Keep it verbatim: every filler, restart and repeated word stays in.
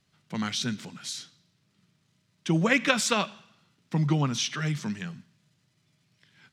from our sinfulness, to wake us up from going astray from him.